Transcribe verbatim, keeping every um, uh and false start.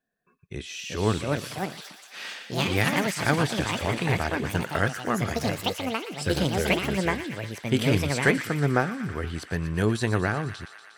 Is surely. surely. Yeah, yes, I was just, I was just talking about it with an earthworm, I think. He came straight from the mound where he's been He came straight from the mound where he's been nosing around.